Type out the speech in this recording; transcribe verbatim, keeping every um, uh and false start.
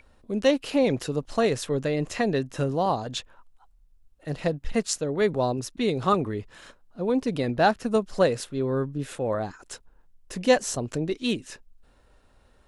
When they came to the place where they intended to lodge, and had pitched their wigwams, being hungry, I went again back to the place we were before at, to get something to eat.